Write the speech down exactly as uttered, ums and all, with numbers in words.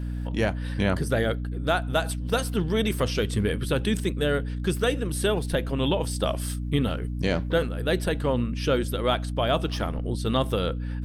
Yeah, yeah. Because they are that that's that's the really frustrating bit, because I do think they're because they themselves take on a lot of stuff, you know. Yeah. Don't they? They take on shows that are axed by other channels and other